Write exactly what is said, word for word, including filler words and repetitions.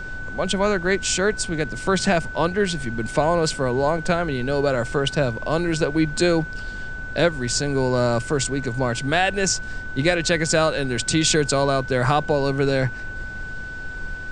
A bunch of other great shirts. We got the first half unders. If you've been following us for a long time and you know about our first half unders that we do every single uh, first week of March Madness, you got to check us out. And there's t-shirts all out there. Hop all over there.